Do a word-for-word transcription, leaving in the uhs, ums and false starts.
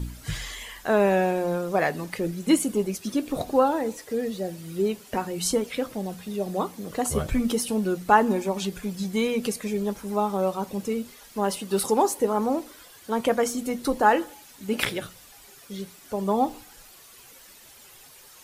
Euh, voilà, donc euh, l'idée c'était d'expliquer pourquoi est-ce que j'avais pas réussi à écrire pendant plusieurs mois. Donc là c'est ouais. plus une question de panne, genre j'ai plus d'idées, qu'est-ce que je vais bien pouvoir euh, raconter dans la suite de ce roman. C'était vraiment l'incapacité totale d'écrire. J'ai pendant